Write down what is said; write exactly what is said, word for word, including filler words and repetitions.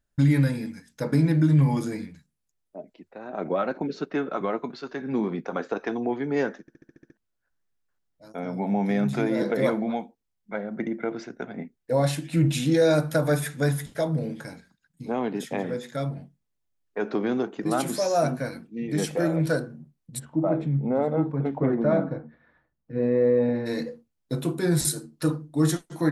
Neblina ainda. Tá bem neblinoso ainda. Aqui tá. Agora começou a ter, agora começou a ter nuvem, tá? Mas tá tendo movimento. Ah, Em algum momento entendi. aí, É, vai- em Eu, alguma, vai abrir para você também. eu acho que o dia tá, vai, fi- vai ficar bom, cara. Não, ele Acho que o dia vai é. ficar bom. Eu tô vendo aqui Deixa lá eu te no falar, cinco cara. Deixa giga, eu te cara. perguntar. Desculpa te, Vai. Não, não, desculpa te tranquilo, cortar, mano. cara. É, eu tô pensando. Hoje eu